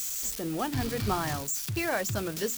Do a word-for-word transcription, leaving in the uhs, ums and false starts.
Than one hundred miles. Here are some of this